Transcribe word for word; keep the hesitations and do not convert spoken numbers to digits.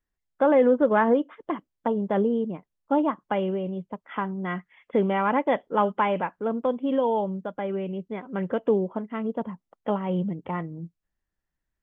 ก็เลยรู้สึกว่าเฮ้ยถ้าแบบไปอิตาลีเนี่ยก็อยากไปเวนิสสักครั้งนะถึงแม้ว่าถ้าเกิดเราไปแบบเริ่มต้นที่โรมจะไปเวนิสเนี่ยมันก็ดูค่อนข้างที่จะแบบไกลเหมือนกัน